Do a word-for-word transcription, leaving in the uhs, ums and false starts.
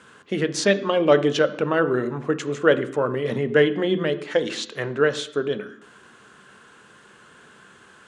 He had sent my luggage up to my room, which was ready for me, and he bade me make haste and dress for dinner.